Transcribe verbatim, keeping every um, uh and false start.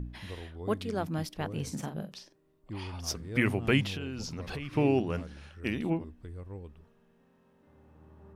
What do you love most about the eastern suburbs? Some beautiful beaches and the people and...